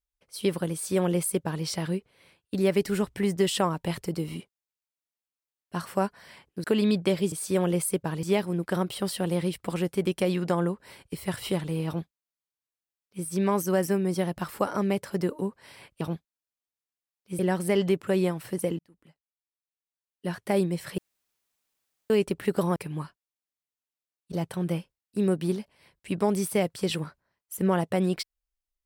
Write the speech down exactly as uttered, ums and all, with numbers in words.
Suivre les sillons laissés par les charrues, il y avait toujours plus de champs à perte de vue. Parfois, nous aux limites des sillons laissés par les rivières où nous grimpions sur les rives pour jeter des cailloux dans l'eau et faire fuir les hérons. Les immenses oiseaux mesuraient parfois un mètre de haut et ronds. Et leurs ailes déployées en faisaient le double. Leur taille m'effrayait. L'oiseau était plus grand que moi. Il attendait, immobile, puis bondissait à pieds joints, semant la panique